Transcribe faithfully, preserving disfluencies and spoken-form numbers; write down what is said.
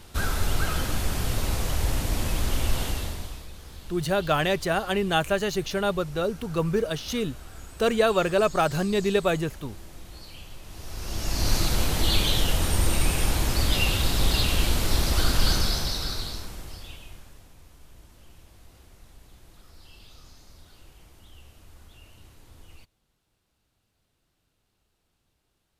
तुझ्या गाण्याच्या आणि नाचाच्या शिक्षणाबद्दल तू गंभीर असशील तर या वर्गाला प्राधान्य दिले पाहिजेस तू.